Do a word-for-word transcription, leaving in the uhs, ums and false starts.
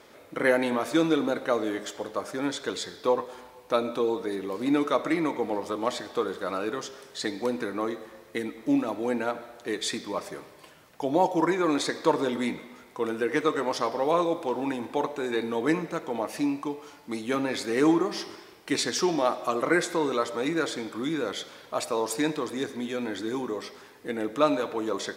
reanimación del mercado y exportaciones que el sector, tanto del ovino y caprino como los demás sectores ganaderos, se encuentren hoy en una buena eh, situación. Como ha ocurrido en el sector del vino, con el decreto que hemos aprobado por un importe de noventa coma cinco millones de euros, que se suma al resto de las medidas incluidas hasta doscientos diez millones de euros en el plan de apoyo al sector.